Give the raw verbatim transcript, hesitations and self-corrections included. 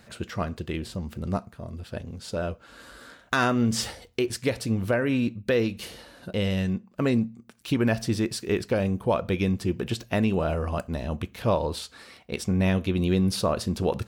we're trying to do something and that kind of thing. So, and it's getting very big in, I mean, Kubernetes it's it's going quite big into, but just anywhere right now, because it's now giving you insights into what the